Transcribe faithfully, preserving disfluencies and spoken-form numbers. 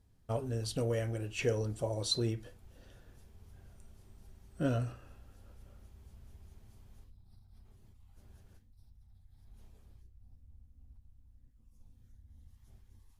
And there's no way I'm going to chill and fall asleep. Uh,